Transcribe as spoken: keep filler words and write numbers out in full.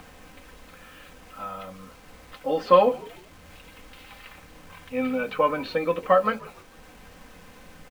Um, also, in the twelve inch single department,